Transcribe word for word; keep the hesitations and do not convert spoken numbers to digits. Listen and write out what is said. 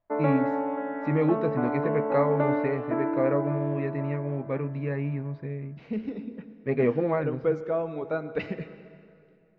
Y sí me gusta, sino que ese pescado, no sé, ese pescado era como, ya tenía como varios días ahí, yo no sé. Me cayó como mal, Era no un sé. pescado mutante.